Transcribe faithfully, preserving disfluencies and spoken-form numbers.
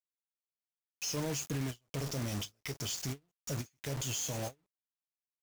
Són els primers apartaments d'aquest estil edificats a Salou.